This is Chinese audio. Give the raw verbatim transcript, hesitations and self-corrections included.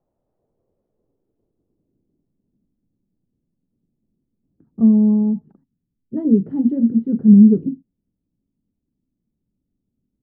嗯，那你看这部剧可能有一